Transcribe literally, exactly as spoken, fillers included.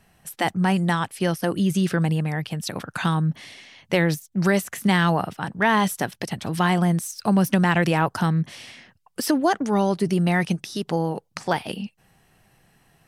that might not feel so easy for many Americans to overcome. There's risks now of unrest, of potential violence, almost no matter the outcome. So what role do the American people play?